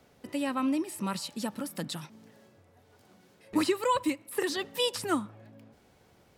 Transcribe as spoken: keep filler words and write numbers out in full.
Та я вам не міс Марч, я просто Джо. У Європі це ж епічно!